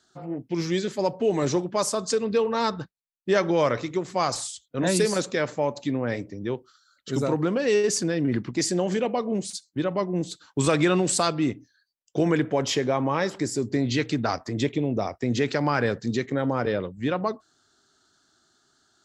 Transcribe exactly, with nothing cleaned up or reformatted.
para o juiz e falar, pô, mas jogo passado você não deu nada. E agora? O que, que eu faço? Eu não é sei isso. mais o que é falta e o que não é, entendeu? Acho Exato. que o problema é esse, né, Emílio? Porque senão vira bagunça, vira bagunça. O zagueiro não sabe como ele pode chegar mais, porque tem dia que dá, tem dia que não dá, tem dia que é amarelo, tem dia que não é amarelo. Vira bagunça.